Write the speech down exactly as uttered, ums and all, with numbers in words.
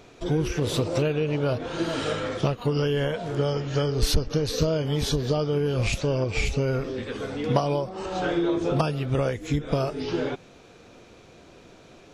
Iskustvo sa trenerima, tako da je da, da sa te strane nisam zadovoljan što, što je malo manji broj ekipa.